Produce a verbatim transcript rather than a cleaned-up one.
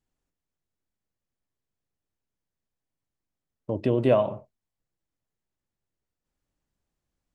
都丢掉了。